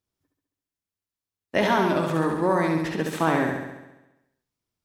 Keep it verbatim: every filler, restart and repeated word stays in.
They hung over a roaring pit of fire.